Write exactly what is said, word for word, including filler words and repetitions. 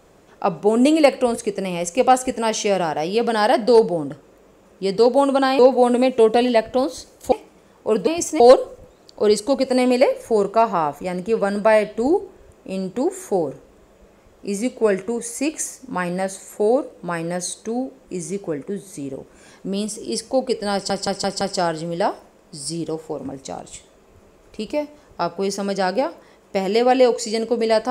अब bonding electrons कितने हैं, इसके पास कितना शेयर आ रहा है, ये बना रहा है दो बॉन्ड, ये दो बॉन्ड बनाए, दो बॉन्ड में टोटल इलेक्ट्रॉन्स फोर और दो इसने फोर और इसको कितने मिले फोर का हाफ, यानी कि one by two into four is equal to six minus four minus two is equal to zero. Means इसको कितना चा चा चा चा चार्ज मिला, ज़ीरो फॉर्मल चार्ज। ठीक है, आपको ये समझ आ गया। पहले वाले ऑक्सीजन को मिला था